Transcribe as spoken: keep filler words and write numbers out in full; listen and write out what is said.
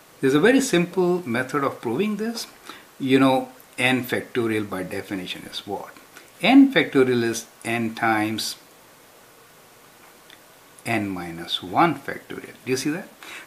There's a very simple method of proving this. You know, n factorial by definition is what? N factorial is n times n minus one factorial. Do you see that?